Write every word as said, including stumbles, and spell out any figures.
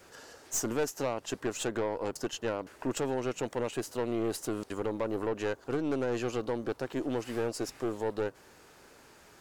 Sylwestra czy pierwszego stycznia. Kluczową rzeczą po naszej stronie jest wyrąbanie w lodzie rynny na jeziorze Dąbie, takiej umożliwiającej spływ wody